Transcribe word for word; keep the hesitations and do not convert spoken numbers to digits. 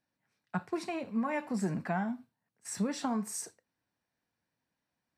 A później moja kuzynka, słysząc